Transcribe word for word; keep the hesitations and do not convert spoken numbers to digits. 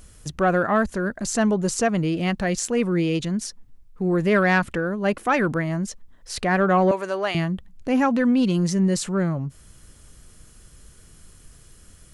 His brother Arthur assembled the seventy anti-slavery agents, who were thereafter, like firebrands, scattered all over the land. They held their meetings in this room.